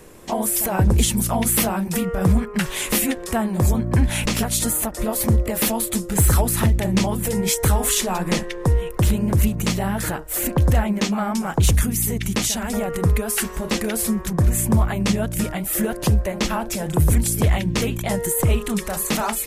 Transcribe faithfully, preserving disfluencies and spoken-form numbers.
Aussagen, ich muss aussagen, wie bei Hunden. Führt deine Runden, klatscht das Applaus mit der Faust. Du bist raus, halt dein Maul, wenn ich draufschlage. Klinge wie die Lara, fick deine Mama. Ich grüße die Chaya, denn Girls support Girls und du bist nur ein Nerd. Wie ein Flirt klingt dein Part, ja. Du wünschst dir ein Date, erntest Hate und das war's.